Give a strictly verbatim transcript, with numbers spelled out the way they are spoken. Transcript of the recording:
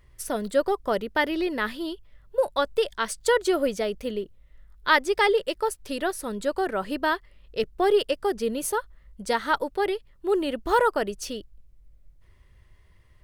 ସଂଯୋଗ କରିପାରିଲି ନାହିଁ, ମୁଁ ଅତି ଆଶ୍ଚର୍ଯ୍ୟ ହୋଇଯାଇଥିଲି। ଆଜିକାଲି ଏକ ସ୍ଥିର ସଂଯୋଗ ରହିବା ଏପରି ଏକ ଜିନିଷ ଯାହା ଉପରେ ମୁଁ ନିର୍ଭର କରିଛି।